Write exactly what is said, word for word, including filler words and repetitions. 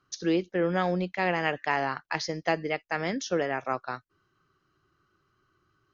construït per una única gran arcada, assentat directament sobre la roca.